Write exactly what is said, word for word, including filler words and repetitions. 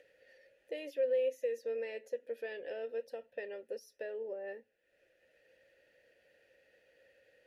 These releases were made to prevent overtopping of the spillway.